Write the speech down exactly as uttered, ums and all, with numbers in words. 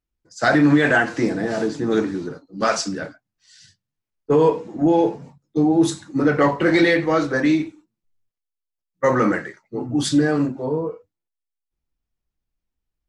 सारी मम्मियां डांटती है ना यार, इसलिए मैं कंफ्यूज रहता हूँ, बात समझा। तो वो तो उस मतलब डॉक्टर के लिए इट वाज वेरी प्रॉब्लमेटिक। तो उसने उनको